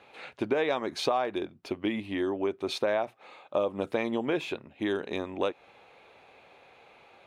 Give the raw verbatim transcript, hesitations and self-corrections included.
Today, I'm excited to be here with the staff of Nathaniel Mission here in Lake.